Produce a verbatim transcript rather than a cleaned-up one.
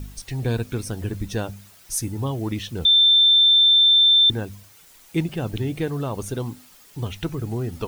Casting director സംഘടിപ്പിച്ച cinema ഓഡീഷന് എനിക്ക് അഭിനയിക്കാനുള്ള അവസരം നഷ്ടപ്പെടുമോ എന്തോ.